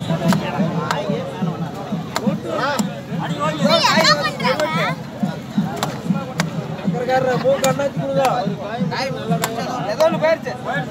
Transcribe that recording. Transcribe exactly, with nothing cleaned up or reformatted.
மூக்கு அண்ணாச்சு